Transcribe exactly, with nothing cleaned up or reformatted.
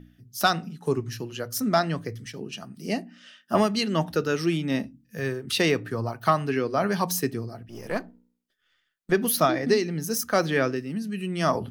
sen korumuş olacaksın, ben yok etmiş olacağım diye. Ama bir noktada Ruin'i e, şey yapıyorlar, kandırıyorlar ve hapsediyorlar bir yere. Ve bu sayede elimizde Scadrial dediğimiz bir dünya oluyor.